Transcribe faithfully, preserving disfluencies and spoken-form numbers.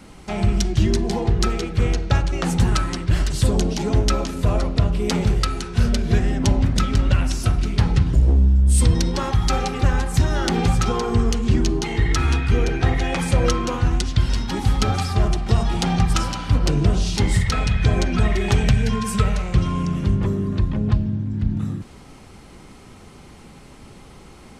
And you hope we get back this time. Sold your world for a bucket. Lemon peel, not suck it. So my friend, our time is gone. You and I could have had so much. With what's for the buckets, let's just stop the nuggets, yeah.